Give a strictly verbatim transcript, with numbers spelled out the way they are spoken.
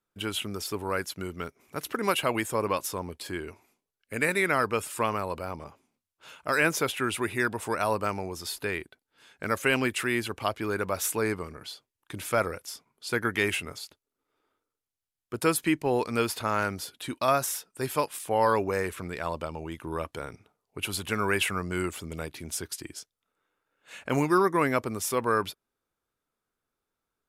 just from the civil rights movement. That's pretty much how we thought about Selma, too. And Andy and I are both from Alabama. Our ancestors were here before Alabama was a state, and our family trees are populated by slave owners, Confederates, segregationists. But those people in those times, to us, they felt far away from the Alabama we grew up in, which was a generation removed from the nineteen sixties. And when we were growing up in the suburbs,